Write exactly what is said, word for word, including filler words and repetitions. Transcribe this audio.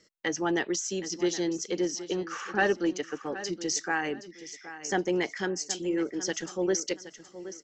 as one that receives visions, it is incredibly difficult to describe something that comes to you in such a holistic